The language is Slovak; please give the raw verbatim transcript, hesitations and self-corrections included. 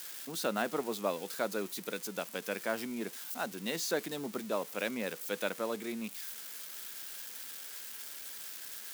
Mu sa najprv ozval odchádzajúci predseda Peter Kažimír a dnes sa k nemu pridal premiér Peter Pellegrini.